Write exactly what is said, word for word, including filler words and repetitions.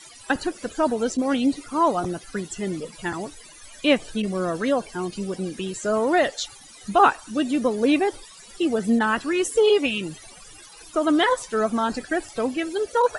I took the trouble this morning to call on the pretended Count. If he were a real Count, he wouldn't be so rich. But, would you believe it? He was not receiving. So the master of Monte Cristo gives himself